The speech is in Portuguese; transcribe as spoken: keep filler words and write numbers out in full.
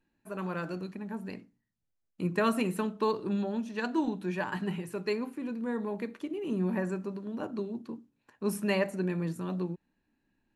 da namorada do que na casa dele. Então, assim, são to- um monte de adultos já, né? Só tem o filho do meu irmão que é pequenininho, o resto é todo mundo adulto. Os netos da minha mãe são adultos.